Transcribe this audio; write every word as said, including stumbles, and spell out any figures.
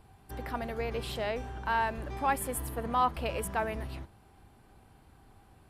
It's becoming a real issue. Um, the prices for the market is going